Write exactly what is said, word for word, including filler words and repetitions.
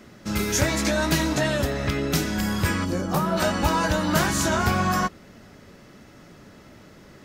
Trains coming down, they're all a part of my song.